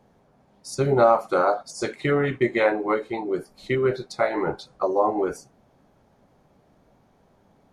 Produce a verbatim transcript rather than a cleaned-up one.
Soon after, Sakuri began working with Q Entertainment along with